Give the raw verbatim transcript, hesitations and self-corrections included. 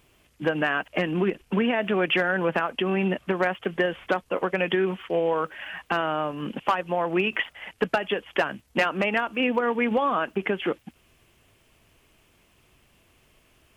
than that. And we we had to adjourn without doing the rest of this stuff that we're going to do for um, five more weeks. The budget's done. Now, it may not be where we want because